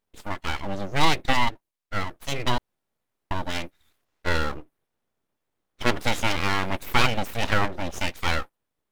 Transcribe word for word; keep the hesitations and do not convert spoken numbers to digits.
before that. It was a really good uh, team building um, competition, and it's fun to see how everybody shakes out.